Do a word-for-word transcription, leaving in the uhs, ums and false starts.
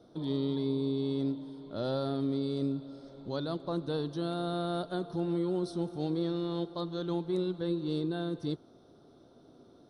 آمين. ولقد جاءكم يوسف من قبل بالبينات